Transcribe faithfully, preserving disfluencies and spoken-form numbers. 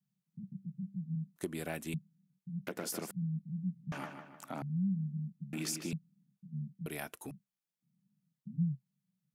keby radi katastrofa a blízky v poriadku.